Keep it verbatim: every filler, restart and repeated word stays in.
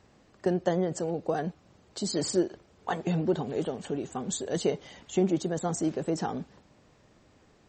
跟担任政务官其实是完全不同的一种处理方式，而且选举基本上是一个非常